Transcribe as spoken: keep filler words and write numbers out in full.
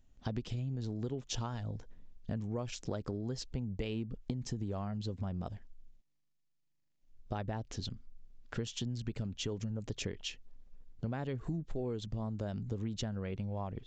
I became as a little child and rushed like a lisping babe into the arms of my mother. By baptism, Christians become children of the Church, no matter who pours upon them the regenerating waters.